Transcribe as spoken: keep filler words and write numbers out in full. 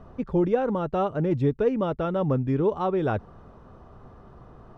ખોડિયાર માતા અને જેતઈ માતાના મંદિરો આવેલા છે.